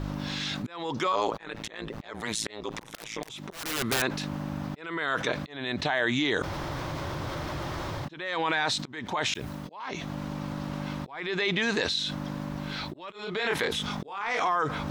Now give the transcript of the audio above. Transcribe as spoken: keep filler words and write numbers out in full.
then will go and attend every single professional sporting event in America in an entire year. Today I want to ask the big question. Why? Why do they do this? What are the benefits? Why are